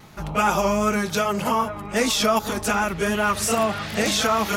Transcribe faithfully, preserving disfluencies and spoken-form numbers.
بهار جان ها ای شاخ تر به رقصا ای شاخ